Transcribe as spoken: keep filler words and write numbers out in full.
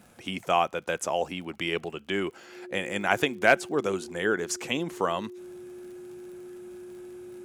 he thought that that's all he would be able to do. And, and I think that's where those narratives came from.